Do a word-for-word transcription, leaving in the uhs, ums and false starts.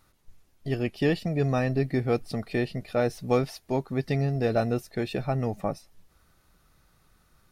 Ihre Kirchengemeinde gehört zum Kirchenkreis Wolfsburg-Wittingen der Landeskirche Hannovers.